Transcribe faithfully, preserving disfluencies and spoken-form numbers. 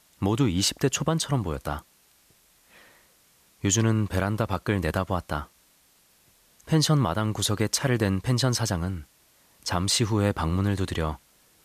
모두 이십 대 초반처럼 보였다. 유주는 베란다 밖을 내다보았다. 펜션 마당 구석에 차를 댄 펜션 사장은 잠시 후에 방문을 두드려